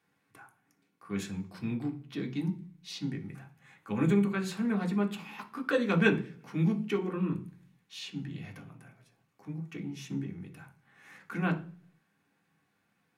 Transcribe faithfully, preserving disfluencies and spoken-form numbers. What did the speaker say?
그것은 궁극적인 신비입니다. 그러니까 어느 정도까지 설명하지만 저 끝까지 가면 궁극적으로는 신비에 해당한다는 거죠. 궁극적인 신비입니다. 그러나